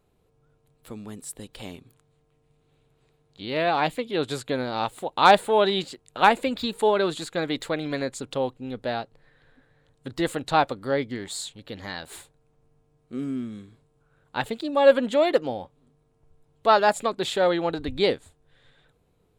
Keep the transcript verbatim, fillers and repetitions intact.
from whence they came. Yeah, I think he was just gonna. Uh, for, I thought he. I think he thought it was just gonna be twenty minutes of talking about the different type of Grey Goose you can have. Hmm. I think he might have enjoyed it more, but that's not the show he wanted to give.